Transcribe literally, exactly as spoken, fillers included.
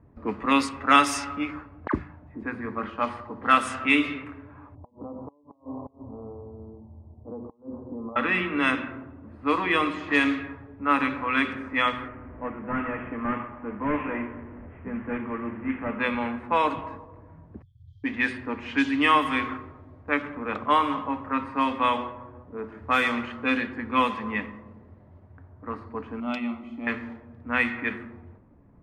Pros praskich, Syncezjo Warszawsko-Praskiej, rekolekcje maryjne, wzorując się na rekolekcjach oddania się Matce Bożej świętego Ludwika de Montfort, trzydziestotrzydniowych, te, które on opracował, trwają cztery tygodnie. Rozpoczynają się najpierw